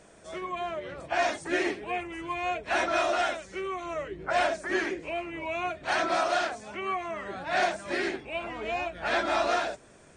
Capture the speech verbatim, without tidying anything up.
Who are we? S P. What do we want? M L S. Who are we? S P. What do we want? M L S. Who are we? S P. What do we want? M L S.